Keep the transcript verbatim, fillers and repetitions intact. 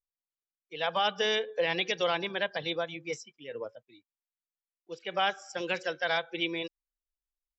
इलाहाबाद रहने के दौरान ही मेरा पहली बार यूपीएससी क्लियर हुआ था प्री। उसके बाद संघर्ष चलता रहा प्री में